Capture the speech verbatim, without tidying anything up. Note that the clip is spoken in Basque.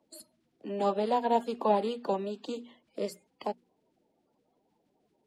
Nobela grafikoari komiki